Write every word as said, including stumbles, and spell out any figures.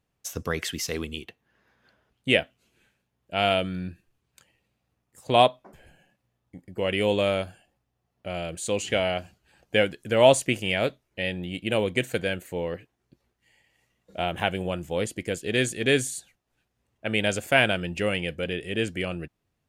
the breaks we say we need. Yeah. Um, Klopp, Guardiola, um, Solskjaer, they're they're all speaking out, and you, you know what, good for them for um, having one voice, because it is it is. I mean, as a fan, I'm enjoying it, but it, it is beyond